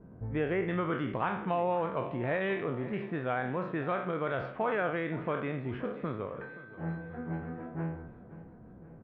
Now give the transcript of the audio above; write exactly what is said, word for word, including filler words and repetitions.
Wir reden immer über die Brandmauer und ob die hält und wie dicht sie sein muss. Wir sollten über das Feuer reden, vor dem sie schützen soll.